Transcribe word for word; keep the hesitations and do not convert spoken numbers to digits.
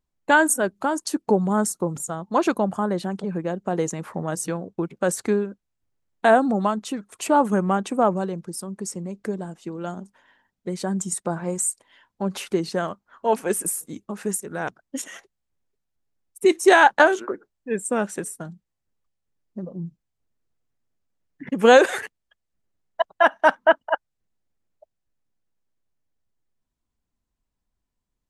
Quand ça, quand tu commences comme ça, moi je comprends les gens qui regardent pas les informations ou- parce que à un moment, tu, tu as vraiment, tu vas avoir l'impression que ce n'est que la violence. Les gens disparaissent, on tue les gens, on fait ceci, on fait cela. Si tu as un... C'est ça, c'est ça. Bref,